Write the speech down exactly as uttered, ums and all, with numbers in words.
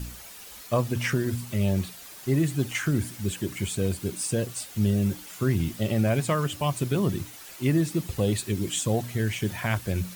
of the truth, and it is the truth, the scripture says, that sets men free, and that is our responsibility. It is the place at which soul care should happen